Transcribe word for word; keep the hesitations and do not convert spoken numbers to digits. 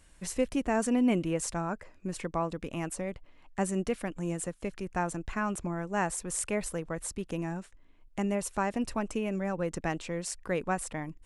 "There's fifty thousand in India stock," Mister Balderby answered, as indifferently as if fifty thousand pounds more or less was scarcely worth speaking of, "and there's five and twenty in railway debentures, Great Western."